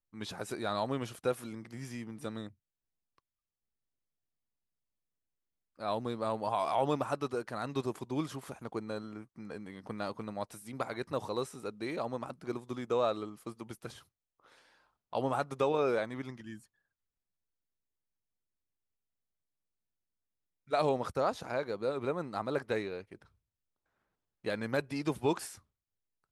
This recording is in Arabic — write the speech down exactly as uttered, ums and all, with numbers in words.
مش حاسس يعني، عمري ما شفتها في الانجليزي من زمان. عمري ما عمري ما حد كان عنده فضول. شوف احنا كنا ال... كنا كنا معتزين بحاجتنا وخلاص قد ايه. عمري ما حد جاله فضول يدور على الفوز بيستاشيو. عمري ما حد دور يعني ايه بالانجليزي. لا هو ما اخترعش حاجه، بلا بلا من عمل لك دايره كده. يعني مد ايده في بوكس